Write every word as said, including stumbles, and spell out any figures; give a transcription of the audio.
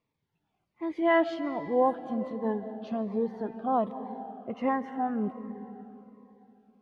As the astronaut walked into the translucent pod, it transformed